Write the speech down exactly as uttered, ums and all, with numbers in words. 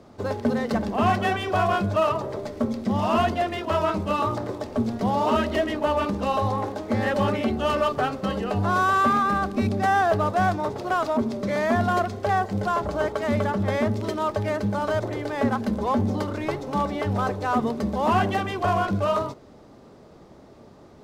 Oye mi guaguancó, oye mi guaguancó, oye mi guaguancó, qué bonito lo canto yo. Aquí queda demostrado que la orquesta sequeira es una orquesta de primera con su ritmo bien marcado. Oye mi guaguancó.